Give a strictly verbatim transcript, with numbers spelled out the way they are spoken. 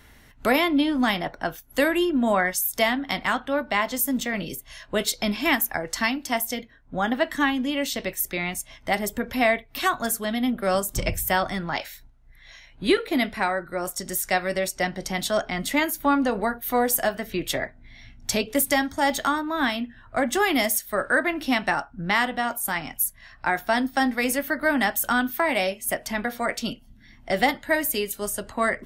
Brand new lineup of thirty more STEM and outdoor badges and journeys, which enhance our time-tested, one-of-a-kind leadership experience that has prepared countless women and girls to excel in life. You can empower girls to discover their STEM potential and transform the workforce of the future. Take the STEM Pledge online or join us for Urban Campout Mad About Science, our fun fundraiser for grown-ups on Friday, September fourteenth. Event proceeds will support